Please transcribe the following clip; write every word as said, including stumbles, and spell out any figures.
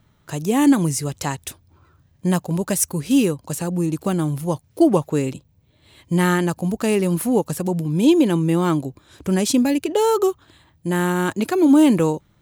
kajana mwezi wa tatu. Nakumbuka siku hiyo kwa sababu ilikuwa na mvua kubwa kweli. Na nakumbuka ile mvua kwa sababu mimi na mume wangu tunaishi mbali kidogo, na ni kama mwendo